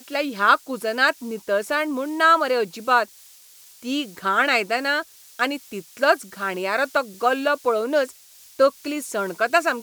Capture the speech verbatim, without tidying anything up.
ह्या कुजनांत नितळसाण म्हूण ना मरे अजिबात. तीं घाण आयदनां आनी तितलोच घाणयारो तो गल्लो पळोवनच तकली सणकता सामकी.